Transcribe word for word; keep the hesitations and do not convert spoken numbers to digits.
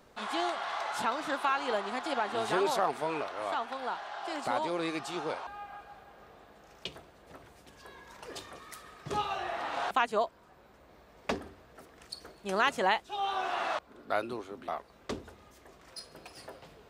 已经强势发力了。你看这把球，已经上风了，是吧？上风了，这个球打丢了一个机会。发球，拧拉起来，难度是大了。